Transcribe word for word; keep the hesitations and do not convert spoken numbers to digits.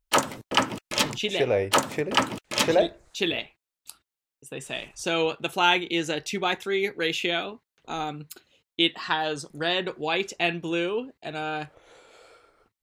Chile. Chile. Chile. Chile. Chile, as they say. So the flag is a two by three ratio. Um, it has red, white, and blue, and a